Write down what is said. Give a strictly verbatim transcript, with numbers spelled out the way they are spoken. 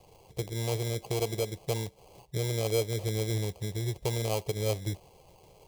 tak môžem niečo urobiť, aby som nemenil viac než je nevyhnutný. Ty si spomínal ten jazdy